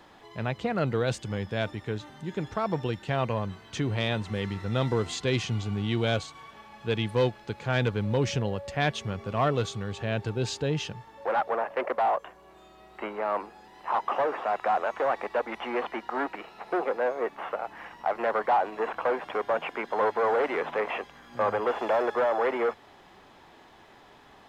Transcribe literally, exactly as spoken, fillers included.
And I can't underestimate that, because you can probably count on two hands maybe the number of stations in the U S that evoked the kind of emotional attachment that our listeners had to this station. When I, when I think about the um, how close I've gotten, I feel like a W G S B groupie. you know, it's uh, I've never gotten this close to a bunch of people over a radio station. So I've been listening to underground radio